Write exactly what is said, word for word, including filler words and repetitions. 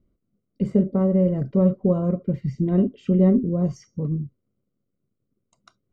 Es el padre del actual jugador profesional Julian Washburn.